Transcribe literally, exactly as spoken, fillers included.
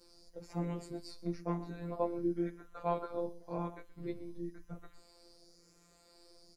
Das Handelsnetz umspannte den Raum Lübeck, Krakau, Prag, Venedig, Paris.